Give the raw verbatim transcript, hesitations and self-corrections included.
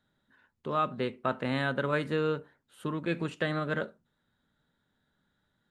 तो आप देख पाते हैं। अदरवाइज शुरू के कुछ टाइम अगर